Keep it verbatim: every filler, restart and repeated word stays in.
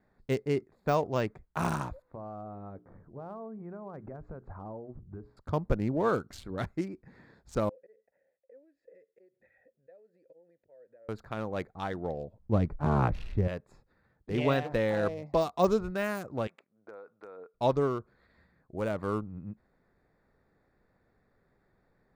it, it felt like, ah, fuck. Well, you know, I guess that's how this company works, right? So it, it was it, it that was the only part that was kind of like eye roll, like, ah, shit. They yeah, went there, I... but other than that, like the the other whatever